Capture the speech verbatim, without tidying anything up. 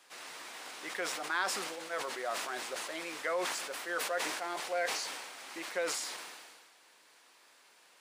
because the masses will never be our friends. The fainting goats, the fear-frightened complex, because